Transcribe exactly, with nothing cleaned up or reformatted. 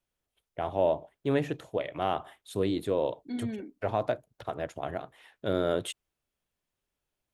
然后因为是腿嘛，所以就就嗯。只好躺躺在床上。嗯、